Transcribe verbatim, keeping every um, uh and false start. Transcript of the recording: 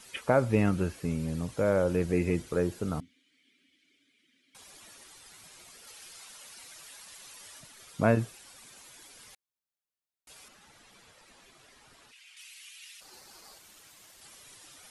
ficar vendo, assim. Eu nunca levei jeito pra isso, não. Mas,